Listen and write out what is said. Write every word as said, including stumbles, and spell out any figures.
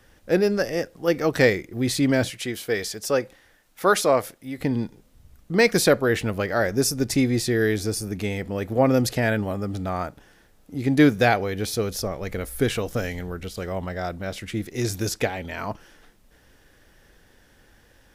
And in the, like, okay, we see Master Chief's face. It's like, first off, you can make the separation of like, all right, this is the T V series, this is the game. Like, one of them's canon, one of them's not. You can do it that way just so it's not like an official thing and we're just like, oh my God, Master Chief is this guy now.